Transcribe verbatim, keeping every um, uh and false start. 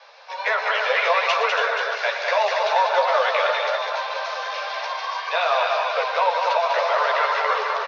Every day on Twitter at Golf Talk America. Now, the Golf Talk America crew.